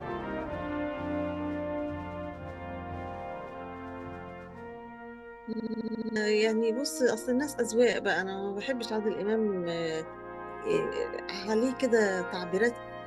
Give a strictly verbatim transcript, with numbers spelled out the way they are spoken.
يعني بص، اصل الناس اذواق بقى، انا ما بحبش عادل امام. آه، آه، عليه كده تعبيرات